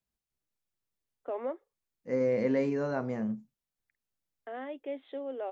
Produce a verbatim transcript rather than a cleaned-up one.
¿Cómo? Eh, he leído Damián. Ay, qué chulo.